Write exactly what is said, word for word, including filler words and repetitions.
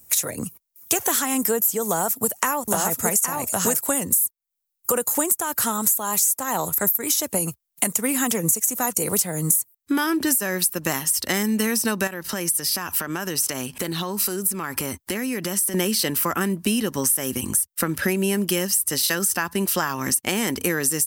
Get the high-end goods you'll love without the love high price tag high. with Quince. Go to quince.com slash style for free shipping and three sixty-five day returns. Mom deserves the best, and there's no better place to shop for Mother's Day than Whole Foods Market. They're your destination for unbeatable savings, from premium gifts to show-stopping flowers and irresistible